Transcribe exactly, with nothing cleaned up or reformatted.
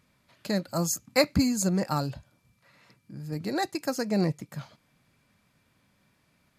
כן, אז אפי זה מעל, וגנטיקה זה גנטיקה.